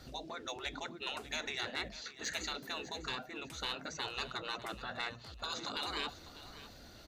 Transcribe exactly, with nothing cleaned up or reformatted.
वो duplicate note दे दिया है, इसके चलते उनको काफी नुकसान का सामना करना पड़ता है। तो दोस्तों अगर आप